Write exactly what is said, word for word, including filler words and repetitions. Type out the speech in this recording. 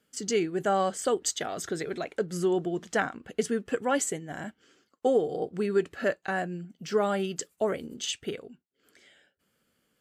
to do with our salt jars, because it would like absorb all the damp, is we would put rice in there, or we would put um, dried orange peel.